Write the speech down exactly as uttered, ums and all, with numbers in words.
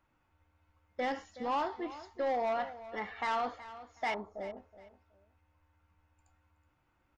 There is a small fish store and a health center.